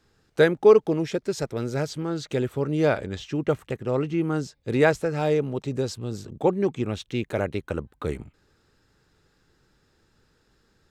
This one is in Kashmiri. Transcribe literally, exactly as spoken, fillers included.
تٔمۍ کوٚر کنۄہ شیتھ تہٕ ستونزاہ ہَس منٛز کیلیفورنیا انسٹی ٹیوٹ آف ٹیکنالوجی منٛز ریاستہائے متحدہ ہَس منٛز گۄڈٕنیُک یونیورسٹی کراٹے کلب قٲیِم۔